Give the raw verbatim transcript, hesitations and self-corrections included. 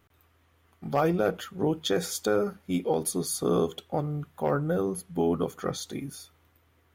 While at Rochester he also served on Cornell's Board of Trustees.